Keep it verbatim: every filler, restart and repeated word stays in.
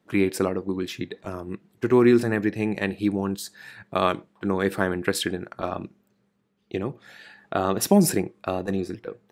creates a lot of Google Sheet um, tutorials and everything, and he wants uh, to know if I'm interested in um, you know uh, sponsoring uh, the newsletter.